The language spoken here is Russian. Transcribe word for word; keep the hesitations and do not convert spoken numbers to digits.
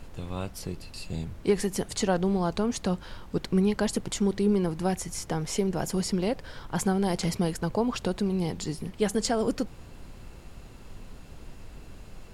двадцать семь. Я, кстати, вчера думала о том, что вот мне кажется, почему-то именно в двадцать семь - двадцать восемь лет основная часть моих знакомых что-то меняет в жизни. Я сначала вот тут